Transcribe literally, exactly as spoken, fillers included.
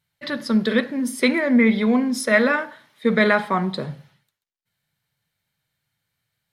Es zählte zum dritten Single-Millionen-Seller für Belafonte.